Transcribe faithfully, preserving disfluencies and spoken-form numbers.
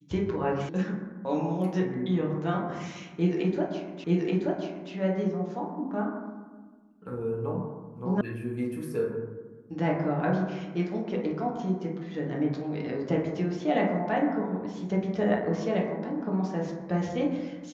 Pour accéder au monde urbain et et toi tu tu et et toi tu tu as des enfants ou pas? Heu, non, non, Non. je je vis tout seul. D'accord, ah oui et donc et quand tu étais plus jeune, admettons, heu, tu habitais aussi à la campagne? Com si tu habitais aussi à la campagne, comment ça se passait?